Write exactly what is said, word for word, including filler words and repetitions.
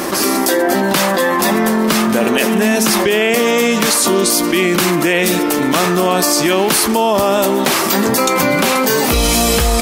Dar net nespėju suspindėti manos jausmuos.